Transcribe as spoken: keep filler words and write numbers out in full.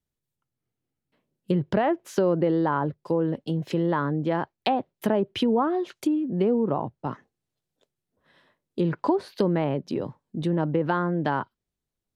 Il prezzo dell'alcol in Finlandia è tra i più alti d'Europa. Il costo medio di una bevanda